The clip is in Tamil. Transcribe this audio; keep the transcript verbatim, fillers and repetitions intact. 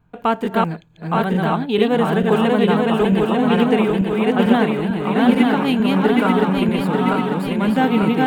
பார்த்திருக்காங்க. அதுதான் இளவரசர் கொல்ல வந்தவங்க தெரியும். மந்தாகினி